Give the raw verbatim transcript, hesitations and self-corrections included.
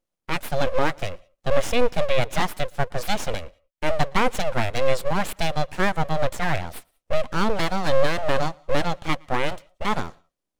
Excellent marking. The machine can be adjusted for positioning, and the batch engraving is more stable carvable materials. Read all metal and non-metal, metal pet brand, metal.